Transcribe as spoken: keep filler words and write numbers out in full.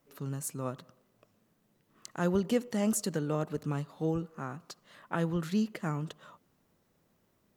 faithfulness, Lord. I will give thanks to the Lord with my whole heart. I will recount